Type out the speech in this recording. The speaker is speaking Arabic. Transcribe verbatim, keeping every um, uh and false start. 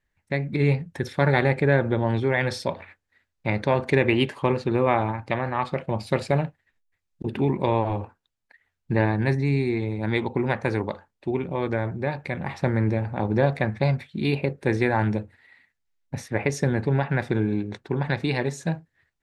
محتاج إيه تتفرج عليها كده بمنظور عين الصقر، يعني تقعد كده بعيد خالص اللي هو كمان عشر خمستاشر سنة وتقول آه ده الناس دي لما يبقى كلهم اعتذروا بقى تقول آه ده ده كان أحسن من ده، أو ده كان فاهم في إيه حتة زيادة عن ده. بس بحس إن طول ما إحنا في ال... طول ما إحنا فيها لسه